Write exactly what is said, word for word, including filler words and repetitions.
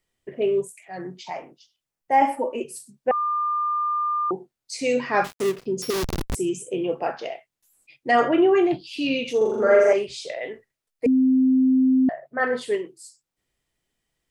things can change. Therefore, it's very important to have some contingencies in your budget. Now, when you're in a huge organisation, the management